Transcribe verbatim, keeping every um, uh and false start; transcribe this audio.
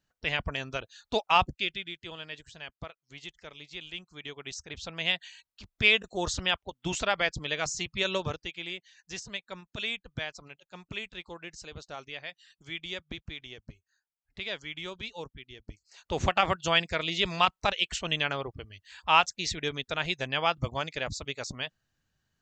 हैं अपने अंदर, तो आप केटीडीटी ऑनलाइन एजुकेशन ऐप पर विजिट कर लीजिए, लिंक वीडियो को डिस्क्रिप्शन में है। कि पेड कोर्स में आपको दूसरा बैच मिलेगा सीपीएलओ भर्ती के लिए, जिसमें कंप्लीट बैच हमने कंप्लीट रिकॉर्डेड सिलेबस डाल दिया है, वीडीएफ भी पीडीएफ भी, ठीक है, वीडियो भी और पीडीएफ भी। तो फटाफट ज्वाइन कर लीजिए मात्र एक सौ निन्यानवे रुपए में। आज की इस वीडियो में इतना ही, धन्यवाद। भगवान करे आप सभी का समय